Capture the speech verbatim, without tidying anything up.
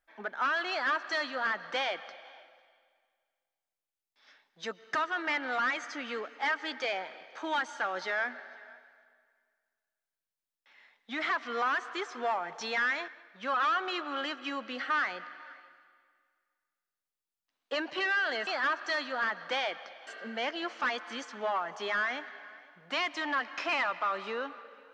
but only after you are dead. Your government lies to you every day, poor soldier. You have lost this war, D I. Your army will leave you behind. Imperialists, after you are dead, make you fight this war, D I. They do not care about you.